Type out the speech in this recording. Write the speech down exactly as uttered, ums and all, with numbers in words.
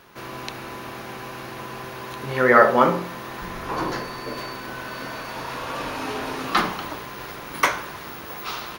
And here we are at one.